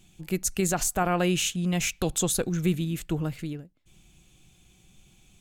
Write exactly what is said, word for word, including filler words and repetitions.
logicky zastaralejší než to, co se už vyvíjí v tuhle chvíli.